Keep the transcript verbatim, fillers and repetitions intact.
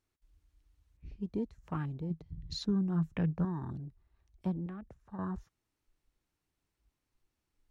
He did find it soon after dawn, and not far